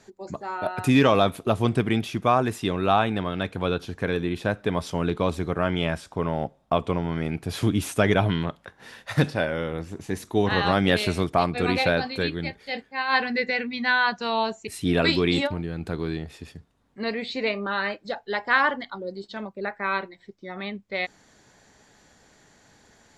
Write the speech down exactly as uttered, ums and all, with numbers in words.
si Ma, eh, possa... ti dirò, la, la fonte principale sì, è online, ma non è che vado a cercare le ricette, ma sono le cose che ormai mi escono autonomamente su Instagram. Cioè, se se scorro Ah, ormai mi esce ok. Sì, poi soltanto magari quando ricette, inizi quindi a cercare un determinato, sì. sì, Poi l'algoritmo io diventa così, sì, sì. non riuscirei mai. Già, la carne, allora diciamo che la carne effettivamente